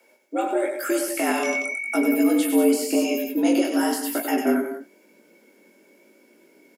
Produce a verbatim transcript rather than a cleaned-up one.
Robert Christgau of The Village Voice gave Make It Last Forever